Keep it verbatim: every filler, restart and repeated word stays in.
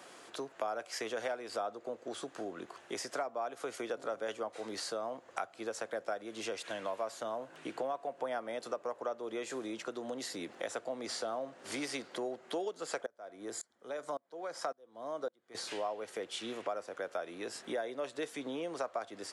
para que seja realizado o concurso público. Esse trabalho foi feito através de uma comissão aqui da Secretaria de Gestão e Inovação e com acompanhamento da Procuradoria Jurídica do município. Essa comissão visitou todas as secretarias, levantou essa demanda de pessoal efetivo para as secretarias e aí nós definimos a partir desse